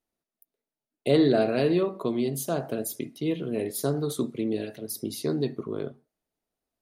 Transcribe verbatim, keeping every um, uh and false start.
El la radio comienza a transmitir realizando su primera transmisión de prueba.